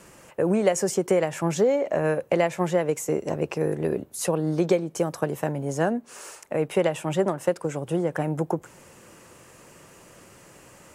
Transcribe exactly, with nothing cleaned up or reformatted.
Oui, la société, elle a changé. Euh, elle a changé avec, ses, avec, euh, le, sur l'égalité entre les femmes et les hommes. Et puis, elle a changé dans le fait qu'aujourd'hui, il y a quand même beaucoup plus...